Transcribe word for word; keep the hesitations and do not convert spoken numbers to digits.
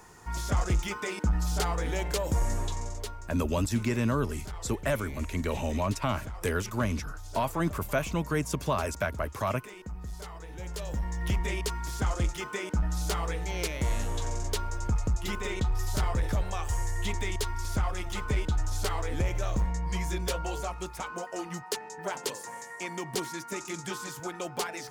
Shawty, get they, shawty, let go. And the ones who get in early so everyone can go home on time. There's Grainger, offering professional-grade supplies backed by product. Get they, shawty, get they, shawty, get they, shawty, come on, get they, shawty, get they, shawty, let go. Knees and elbows off the top, we're on you rappers. In the bushes taking dishes when nobody's